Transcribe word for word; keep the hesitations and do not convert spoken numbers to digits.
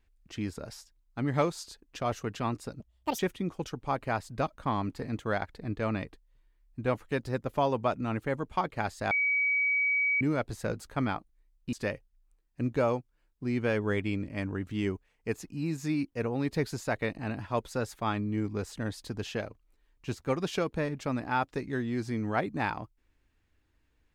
Jesus. I'm your host, Joshua Johnson. shifting culture podcast dot com to interact and donate. And don't forget to hit the follow button on your favorite podcast app. New episodes come out each day. And go leave a rating and review. It's easy. It only takes a second, and it helps us find new listeners to the show. Just go to the show page on the app that you're using right now